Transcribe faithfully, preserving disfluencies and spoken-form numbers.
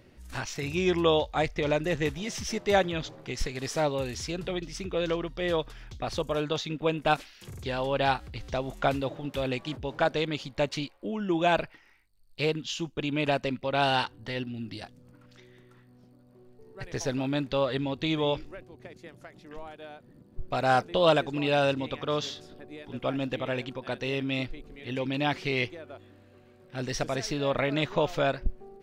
a seguirlo a este holandés de diecisiete años, que es egresado de ciento veinticinco del europeo, pasó por el doscientos cincuenta, que ahora está buscando junto al equipo K T M Hitachi un lugar en su primera temporada del Mundial. Este es el momento emotivo para toda la comunidad del motocross, puntualmente para el equipo K T M, el homenaje al desaparecido René Hofer,